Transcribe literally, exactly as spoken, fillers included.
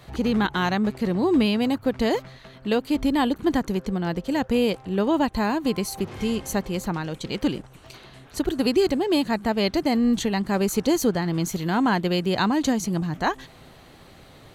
කිරීම ආරම්භ කරමු. මේ වෙනකොට ලෝකයේ තියෙන අලුත්ම තත්ත්වවිත්ති මොනවද කියලා අපේ ලොව වටා විදේශ විත්ති සතිය සමාලෝචනය තුලින්. සුපුරුදු විදිහටම මේ කර්තව්‍යයට දැන් ශ්‍රී ලංකාවේ සිට සූදානම්ෙන් සිටිනවා මාධ්‍යවේදී අමල් ජයසිංහ මහතා.